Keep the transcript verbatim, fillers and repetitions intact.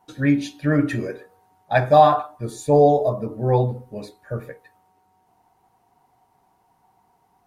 reached through to it. I thought the soul of the world was perfect.